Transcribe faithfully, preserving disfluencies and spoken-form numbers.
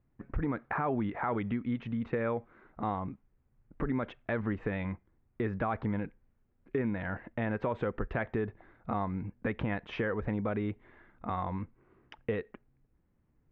pretty much how we how we do each detail. Um, pretty much everything is documented in there, and it's also protected. Um, they can't share it with anybody. Um, it